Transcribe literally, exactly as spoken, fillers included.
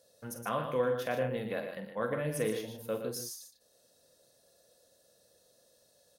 Outdoor Chattanooga, an organization focused